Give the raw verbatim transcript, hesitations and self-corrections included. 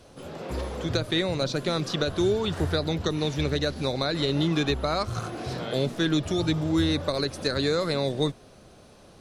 Tout à fait, on a chacun un petit bateau, il faut faire donc comme dans une régate normale, il y a une ligne de départ, on fait le tour des bouées par l'extérieur et on revient